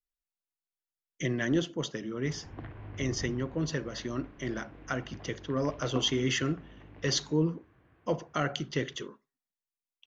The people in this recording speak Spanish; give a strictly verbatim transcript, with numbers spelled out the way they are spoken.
En años posteriores enseñó conservación en la Architectural Association School of Architecture.